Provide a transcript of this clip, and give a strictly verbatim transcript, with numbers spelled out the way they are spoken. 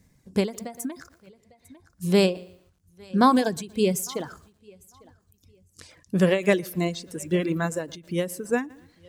מטפלת בעצמך? ומה אומר ה-ג'י פי אס שלך? ורגע לפני שתסביר לי מה זה ה-ג'י פי אס הזה,